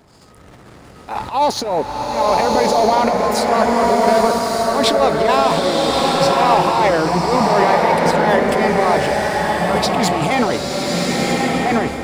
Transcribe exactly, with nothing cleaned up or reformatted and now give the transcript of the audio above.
Uh, also, you know, everybody's all wound up about the stock market, whatever. Don't you love Yahoo is now hired, and Bloomberg, I think, is hired Ken Rodgers. Or excuse me, Henry. Henry.